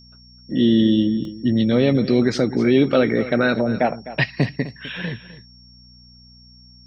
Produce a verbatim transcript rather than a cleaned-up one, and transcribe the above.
y, y mi novia me tuvo que sacudir para que dejara de roncar.